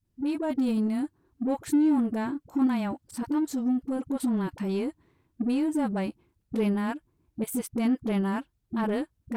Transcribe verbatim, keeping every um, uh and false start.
बेबादियैनो बक्सनि अनगा खनायाव साथाम सुबुंफोर गसंना थायो, बेयो जाबाय ट्रेनार, एसिस्टेन्ट ट्रेनार आरो गाइड।